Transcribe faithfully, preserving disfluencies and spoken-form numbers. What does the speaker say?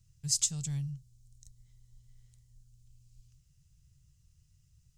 those children.